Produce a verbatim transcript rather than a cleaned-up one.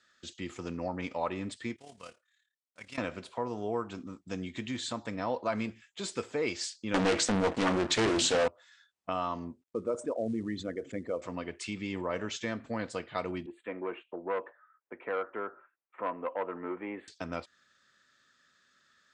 just be for the normie audience people. But again, if it's part of the lore, then you could do something else. I mean, just the face, you know, makes them look younger too. So, um, but that's the only reason I could think of from like a T V writer standpoint. It's like, how do we distinguish the look, the character from the other movies? And that's